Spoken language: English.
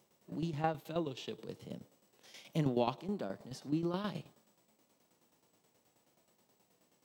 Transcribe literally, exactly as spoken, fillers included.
we have fellowship with him, and walk in darkness, we lie.